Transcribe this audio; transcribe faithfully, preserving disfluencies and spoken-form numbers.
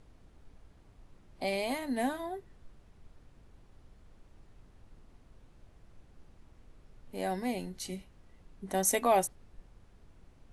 É, não, realmente. Então você gosta.